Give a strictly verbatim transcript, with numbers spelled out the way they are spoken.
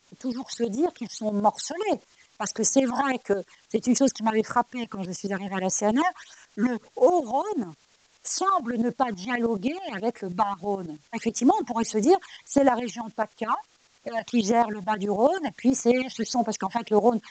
faut toujours se dire qu'ils sont morcelés. Parce que c'est vrai que c'est une chose qui m'avait frappée quand je suis arrivée à la C N R, le Haut-Rhône semble ne pas dialoguer avec le Bas-Rhône. Effectivement, on pourrait se dire c'est la région PACA euh, qui gère le bas du Rhône, et puis c'est, ce sont, parce qu'en fait le Rhône